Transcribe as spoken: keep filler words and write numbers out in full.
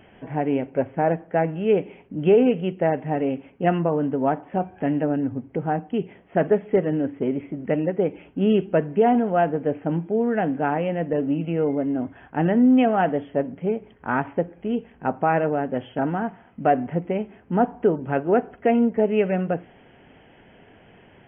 ಧಾರೆಯ ಪ್ರಸಾರಕ್ಕಾಗಿಯೇ ಗೇಯ ಗೀತಾಧಾರೆ ಎಂಬ ಒಂದು ವಾಟ್ಸಾಪ್ ತಂಡವನ್ನು ಹುಟ್ಟುಹಾಕಿ ಸದಸ್ಯರನ್ನು ಸೇರಿಸಿದ್ದಲ್ಲದೆ ಈ ಪದ್ಯಾನುವಾದದ ಸಂಪೂರ್ಣ ಗಾಯನದ ವಿಡಿಯೋವನ್ನು ಅನನ್ಯವಾದ ಶ್ರದ್ಧೆ, ಆಸಕ್ತಿ, ಅಪಾರವಾದ ಶ್ರಮ, ಬದ್ಧತೆ ಮತ್ತು ಭಗವತ್ ಕೈಂಕರ್ಯವೆಂಬ